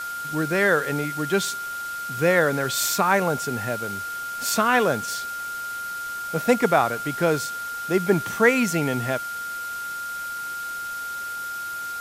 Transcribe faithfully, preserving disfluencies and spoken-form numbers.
we're there and he, we're just there and there's silence in heaven. Silence. Now think about it, because they've been praising in heaven.